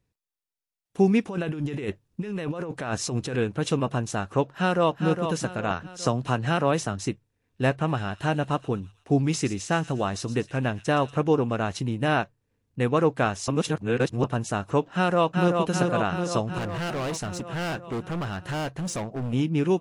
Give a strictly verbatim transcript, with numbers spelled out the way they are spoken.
ภูมิพลอดุลยเดชเนื่องในวโรกาสทรงเจริญพระชนมพรรษาครบห้ารอบเมื่อพุทธศักราชสองพันห้าร้อยสามสิบและพระมหาธาตุนภพลภูมิสิริสร้างถวายสมเด็จพระนางเจ้าพระบรมราชินีนาถในวโรกาสสมเด็จพระชนมพรรษาครบห้ารอบเมื่อพุทธศักราชสองพันห้าร้อยสามสิบห้าโดยพระมหาธาตุทั้งสององค์นี้มีรูป